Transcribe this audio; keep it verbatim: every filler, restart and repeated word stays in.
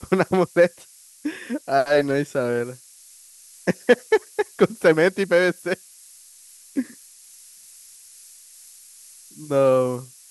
Un amuleto. Ay, no, Isabel. Con cemento y P V C. No.